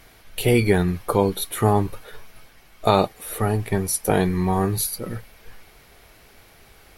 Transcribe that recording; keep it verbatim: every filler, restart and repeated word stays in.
Kagan called Trump a "Frankenstein monster".